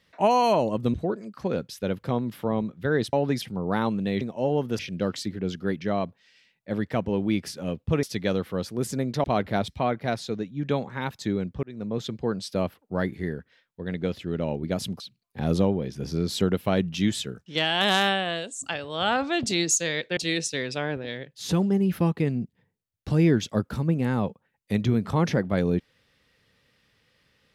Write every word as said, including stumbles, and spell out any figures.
all of the important clips that have come from various, all these from around the nation, all of this. And Darkseeker does a great job every couple of weeks of putting together for us, listening to podcast podcasts so that you don't have to, and putting the most important stuff right here. We're going to go through it all. We got some, as always, this is a certified juicer. Yes, I love a juicer. They're juicers, are there? So many fucking players are coming out and doing contract violations.